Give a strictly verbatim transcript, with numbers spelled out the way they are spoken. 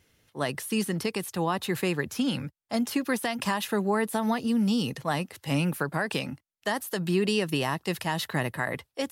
like season tickets to watch your favorite team, and two percent cash rewards on what you need, like paying for parking. That's the beauty of the Active Cash credit card. It's